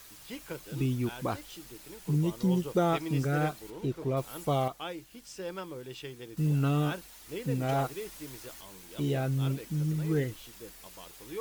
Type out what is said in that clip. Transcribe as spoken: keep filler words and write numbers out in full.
Bir yük bak. Ninik ba nga iklafa. Ay hiç sevmem öyle şeyleri diyenler neyle mücadele ettiğimizi anlayamayanlar ve kadına yönelik şiddet abartılıyor.